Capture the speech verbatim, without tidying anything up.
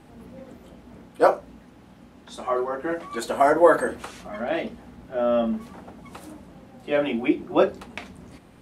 Yep. Just a hard worker? Just a hard worker. All right. Um, do you have any weak, what